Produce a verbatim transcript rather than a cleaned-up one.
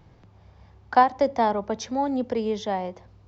карты таро почему он не приезжает